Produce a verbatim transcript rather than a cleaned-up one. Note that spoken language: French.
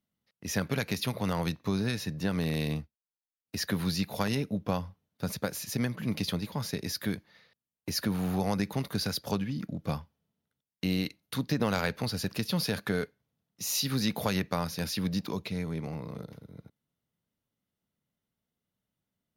Et c'est un peu la question qu'on a envie de poser, c'est de dire, mais est-ce que vous y croyez ou pas? Enfin, c'est pas, c'est même plus une question d'y croire, c'est est-ce que, est-ce que vous vous rendez compte que ça se produit ou pas? Et tout est dans la réponse à cette question, c'est-à-dire que si vous y croyez pas, c'est-à-dire si vous dites, ok, oui, bon, euh,